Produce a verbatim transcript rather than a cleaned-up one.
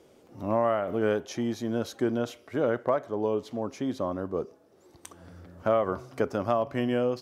All right, look at that cheesiness, goodness. Yeah, I probably could have loaded some more cheese on there, but however, got them jalapenos.